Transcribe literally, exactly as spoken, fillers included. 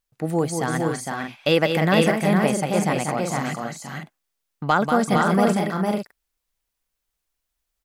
puvuissaan, puvuissaan eivätkä naiset kempeissä kesämekoissaan. Valkoisen Amerikan Amerikan